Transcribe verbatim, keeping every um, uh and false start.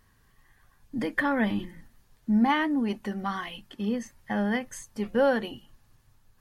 The current "man with the mic" is Alex DeBerti.